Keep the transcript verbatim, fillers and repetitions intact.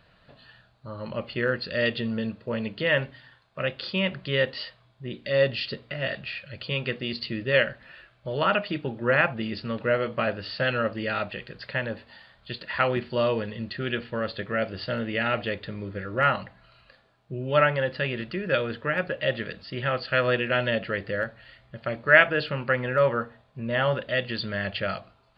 Um, up here it's edge and midpoint again, but I can't get the edge to edge. I can't get these two there. Well, a lot of people grab these and they'll grab it by the center of the object. It's kind of just how we flow and intuitive for us to grab the center of the object to move it around. What I'm going to tell you to do though is grab the edge of it. See how it's highlighted on edge right there? If I grab this one, bringing it over, now the edges match up.